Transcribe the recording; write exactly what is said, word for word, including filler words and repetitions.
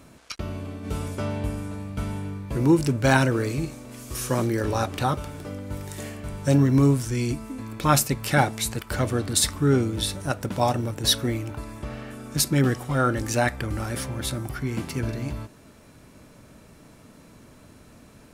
Remove the battery from your laptop, then remove the plastic caps that cover the screws at the bottom of the screen. This may require an X-Acto knife or some creativity.